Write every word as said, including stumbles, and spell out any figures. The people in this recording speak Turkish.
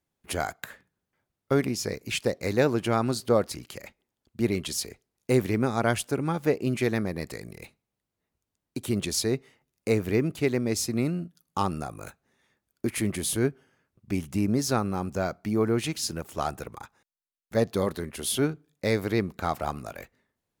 olacak. Öyleyse işte ele alacağımız dört ilke. Birincisi, evrimi araştırma ve inceleme nedeni. İkincisi, evrim kelimesinin anlamı. Üçüncüsü, bildiğimiz anlamda biyolojik sınıflandırma. Ve dördüncüsü, evrim kavramları.